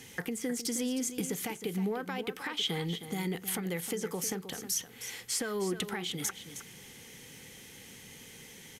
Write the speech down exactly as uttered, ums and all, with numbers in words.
Parkinson's disease is affected more by depression than from their physical symptoms. So depression is